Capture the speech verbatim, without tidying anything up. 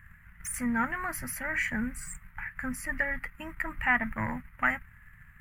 Synonymous assertions are considered incompatible by